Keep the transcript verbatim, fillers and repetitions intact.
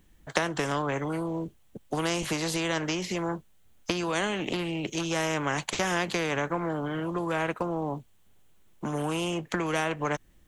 Bastante, ¿no? Ver un, un edificio así grandísimo. Y bueno, y, y además que, ajá, que era como un lugar como muy plural, por así